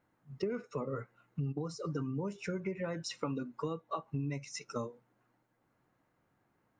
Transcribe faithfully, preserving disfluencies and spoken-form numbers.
Therefore, most of the moisture derives from the Gulf of Mexico.